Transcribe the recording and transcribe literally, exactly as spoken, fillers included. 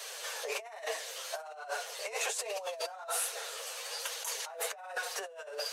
Again, uh, interestingly enough, I've got uh,